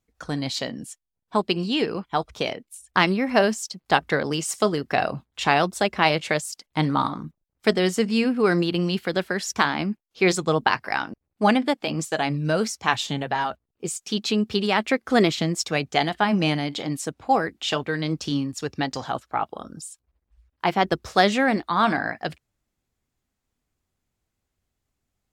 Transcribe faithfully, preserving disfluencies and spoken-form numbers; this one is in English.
clinicians, helping you help kids. I'm your host, Doctor Elise Faluco, child psychiatrist and mom. For those of you who are meeting me for the first time, here's a little background. One of the things that I'm most passionate about is teaching pediatric clinicians to identify, manage, and support children and teens with mental health problems. I've had the pleasure and honor of